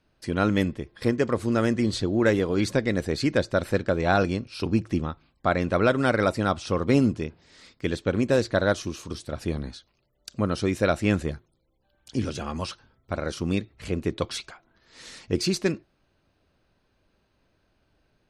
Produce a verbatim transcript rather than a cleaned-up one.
Gente profundamente insegura y egoísta que necesita estar cerca de alguien, su víctima, para entablar una relación absorbente que les permita descargar sus frustraciones. Bueno, eso dice la ciencia. Y los llamamos, para resumir, gente tóxica. Existen